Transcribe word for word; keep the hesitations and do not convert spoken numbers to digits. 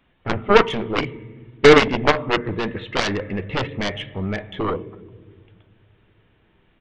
Unfortunately, Berry did not represent Australia in a test match on that tour.